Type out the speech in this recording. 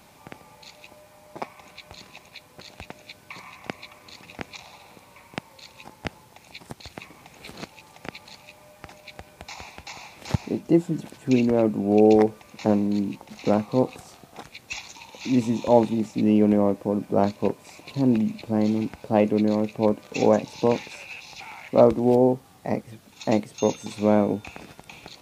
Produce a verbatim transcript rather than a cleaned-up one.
The difference between World War and Black Ops. This is obviously on the iPod. Black Ops can be played on, played on the iPod or Xbox. World War, X, Xbox as well.